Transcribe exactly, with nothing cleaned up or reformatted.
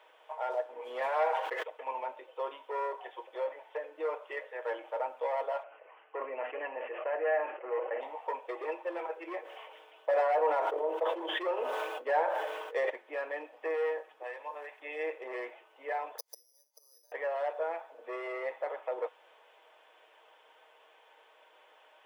a la comunidad respecto a este monumento histórico que sufrió el incendio es que se realizarán todas las coordinaciones necesarias entre los organismos competentes en la materia para dar una pronta solución. Ya efectivamente sabemos de que eh, existía un procedimiento de larga data de esta restauración.